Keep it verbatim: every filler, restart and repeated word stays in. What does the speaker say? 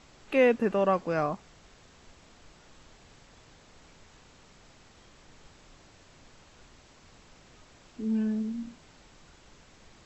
게 되더라고요. 음.